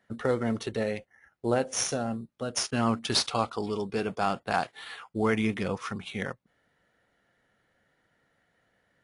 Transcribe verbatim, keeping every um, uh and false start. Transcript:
program today. Let's um, let's now just talk a little bit about that. Where do you go from here?